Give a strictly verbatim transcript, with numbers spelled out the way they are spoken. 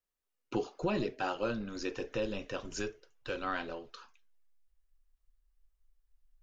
Pourquoi les paroles nous étaient-elles interdites de l'un à l'autre?